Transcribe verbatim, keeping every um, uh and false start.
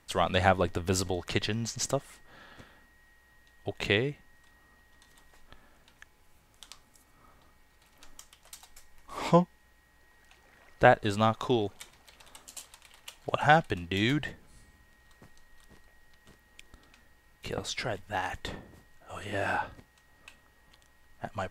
restaurant. They have like the visible kitchens and stuff. Okay. Huh? That is not cool. What happened, dude? Okay, let's try that. Oh yeah. At my